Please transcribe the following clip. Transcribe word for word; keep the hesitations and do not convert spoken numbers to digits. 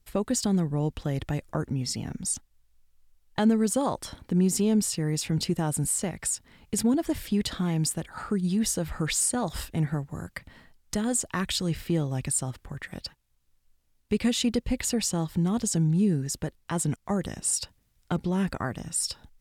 focused on the role played by art museums. And the result, the museum series from two thousand six, is one of the few times that her use of herself in her work does actually feel like a self-portrait. Because she depicts herself not as a muse, but as an artist, a Black artist,